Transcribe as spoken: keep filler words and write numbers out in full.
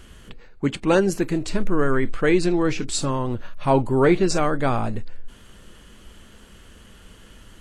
which blends the contemporary praise and worship song, How Great Is Our God,